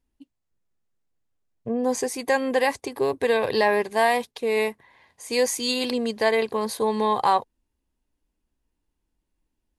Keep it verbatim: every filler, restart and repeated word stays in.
No sé si tan drástico, pero la verdad es que sí o sí limitar el consumo a